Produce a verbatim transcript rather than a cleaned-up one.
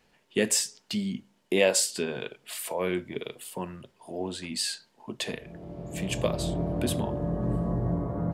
Jetzt die erste Folge von Rosis Hotel. Viel Spaß, bis morgen.